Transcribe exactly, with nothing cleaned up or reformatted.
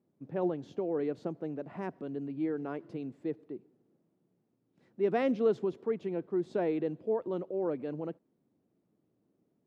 compelling story of something that happened in the year nineteen fifty. The evangelist was preaching a crusade in Portland, Oregon, when a